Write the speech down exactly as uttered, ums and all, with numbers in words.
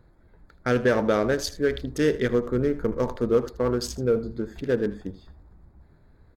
Albert Barnes fut acquitté et reconnu comme orthodoxe par le synode de Philadelphie.